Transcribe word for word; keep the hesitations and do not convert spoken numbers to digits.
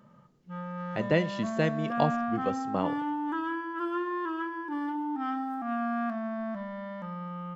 And then she sent me off with a smile.